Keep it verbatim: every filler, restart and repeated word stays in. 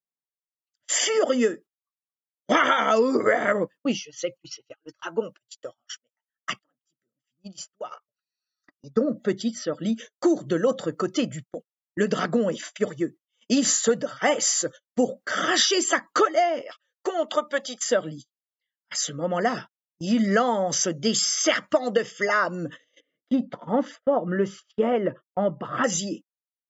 furieux. Oui, je sais que tu sais faire le dragon, petite orange, mais attends un petit peu, on finit l'histoire. Et donc, petite Sœur-Lie court de l'autre côté du pont. Le dragon est furieux. Il se dresse pour cracher sa colère contre petite Sœur-Lie. À ce moment-là, il lance des serpents de flammes qui transforment le ciel en brasier.